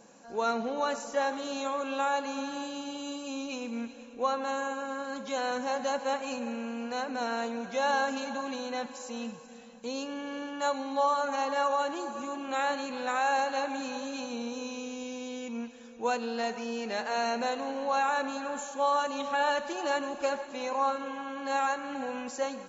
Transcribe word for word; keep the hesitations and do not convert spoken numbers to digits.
وهو السميع العليم ومن جاهد فإنما يجاهد لنفسه إن الله لغني عن العالمين والذين آمنوا وعملوا الصالحات لنكفرن عنهم سيئاتهم